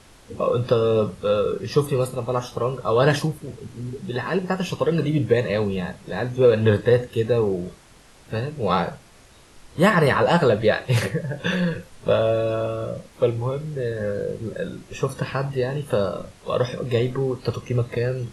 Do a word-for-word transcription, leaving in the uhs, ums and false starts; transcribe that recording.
أو انت آه، شوف لي مثلا بلعب شطرنج او انا اشوفه. العيال بتاعت الشطرنج دي بتبان قوي يعني، العيال بتبقى نردات كده و فاهم وع- يعني على الاغلب يعني. ف... فالمهم آه، ال- ال- شفت حد يعني فاروح جايبه، انت تقييمك كام؟